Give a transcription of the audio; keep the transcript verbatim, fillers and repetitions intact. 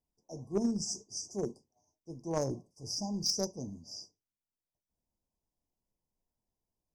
A grease streak that glowed for some seconds.